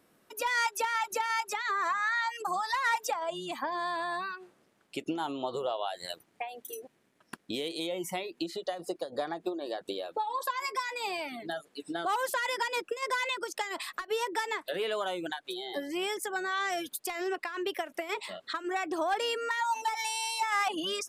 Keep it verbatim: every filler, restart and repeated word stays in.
जा जा जा जान भोला जाई हम। कितना मधुर आवाज है। Thank you. ये ये इसी टाइप से गाना क्यों नहीं गाती है आप? बहुत सारे गाने इतना, इतना बहुत सारे गाने इतने गाने कुछ कर अभी एक गाना रील वगैरह भी बनाती हैं। रील्स बना चैनल में काम भी करते हैं। हमरा ढोड़ी में उंगलियां ही